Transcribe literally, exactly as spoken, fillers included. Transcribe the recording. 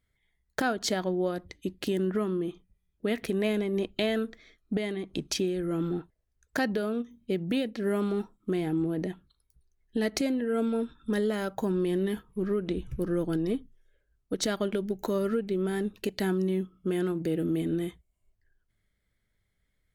ka ocako wot i kin romi wek inene ni en bene itye romo, ka dong ibit romo me amwoda. Latin romo ma lar kom mine orudi oruko-ni, ocako lubo kor rudi man ki tamni meno obedo minne.